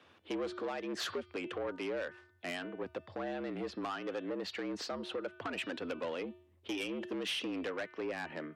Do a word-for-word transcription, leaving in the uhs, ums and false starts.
He was gliding swiftly toward the earth, and, with the plan in his mind of administering some sort of punishment to the bully, he aimed the machine directly at him.